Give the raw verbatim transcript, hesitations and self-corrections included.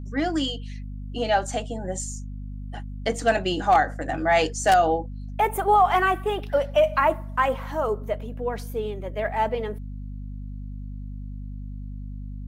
really, you know, taking this, it's going to be hard for them, right? So it's, well, and I think, it, I, I hope that people are seeing that they're ebbing and